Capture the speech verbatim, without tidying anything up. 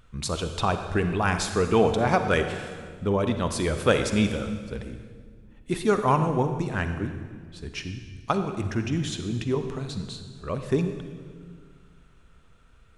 Such a tight, prim lass for a daughter, have they? Though I did not see her face, neither, said he. If your honour won't be angry, said she, I will introduce her into your presence, for I think